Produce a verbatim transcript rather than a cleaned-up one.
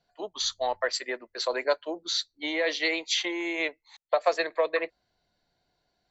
Tubos, com a parceria do pessoal da Engatubos, e a gente está fazendo em prol da